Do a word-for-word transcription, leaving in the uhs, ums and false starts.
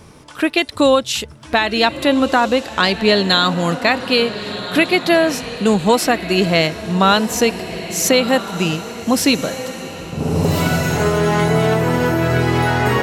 Cricket coach ਪੈਰੀ ਅਪਟਨ ਮੁਤਾਬਿਕ ਆਈ P L ਨਾ ਹੋਣ ਕਰਕੇ ਕ੍ਰਿਕਟਰਸ ਨੂੰ ਹੋ ਸਕਦੀ ਹੈ ਮਾਨਸਿਕ ਸਿਹਤ ਦੀ ਮੁਸੀਬਤ।